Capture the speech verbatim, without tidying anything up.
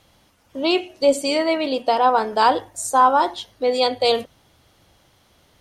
Rip decide debilitar a Vandal Savage mediante el